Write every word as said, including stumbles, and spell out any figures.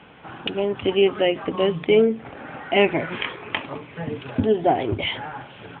Again, City is like the best thing ever designed.